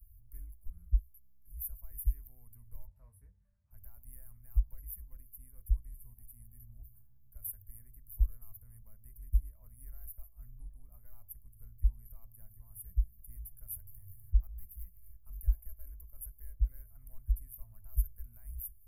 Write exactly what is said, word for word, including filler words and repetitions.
बिल्कुल ही सफाई से वो जो डॉग था उसे हटा दिया है हमने। आप बड़ी से बड़ी चीज़ और छोटी से छोटी चीज़ भी रिमूव कर सकते हैं। देखिए बिफोर एंड आफ्टर में एक बार देख लीजिए। और ये रहा इसका अंडू टूल, अगर आपसे कुछ गलती हो गई तो आप जाके वहाँ से चेंज कर सकते हैं। अब देखिए हम क्या क्या पहले तो कर सकते हैं, पहले अनवांटेड चीज़ तो हम हटा सकते हैं। लाइन्स